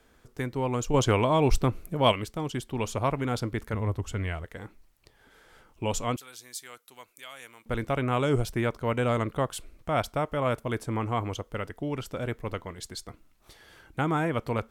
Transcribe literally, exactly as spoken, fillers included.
Tein tuolloin suosiolla alusta, ja valmista on siis tulossa harvinaisen pitkän odotuksen jälkeen. Los Angelesin sijoittuva ja aiemman pelin tarinaa löyhästi jatkava Dead Island kaksi päästää pelaajat valitsemaan hahmonsa peräti kuudesta eri protagonistista. Nämä eivät ole